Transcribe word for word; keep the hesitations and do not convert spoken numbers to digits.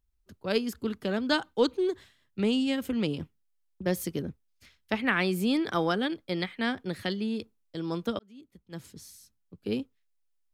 كويس، كل الكلام ده قطن مية في المية. بس كده. فاحنا عايزين اولا ان احنا نخلي المنطقة دي تتنفس. اوكي